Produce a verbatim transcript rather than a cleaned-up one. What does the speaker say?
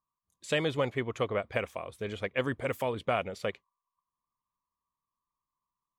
same as when people talk about pedophiles. They're just like, every pedophile is bad. And it's like,